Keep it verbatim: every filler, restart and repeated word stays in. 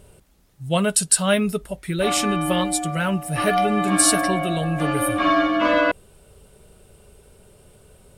One at a time the population advanced around the headland and settled along the river.